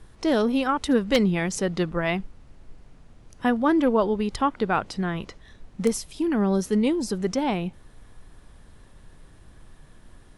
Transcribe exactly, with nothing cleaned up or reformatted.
"Still, he ought to have been here," said Debray. "I wonder what will be talked about tonight. This funeral is the news of the day."